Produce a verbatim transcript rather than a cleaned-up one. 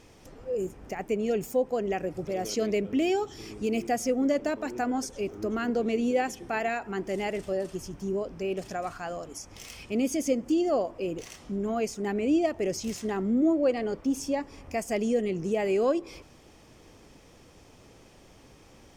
ha tenido el foco en la recuperación de empleo y en esta segunda etapa estamos eh, tomando medidas para mantener el poder adquisitivo de los trabajadores. En ese sentido, eh, no es una medida, pero sí es una muy buena noticia que ha salido en el día de hoy.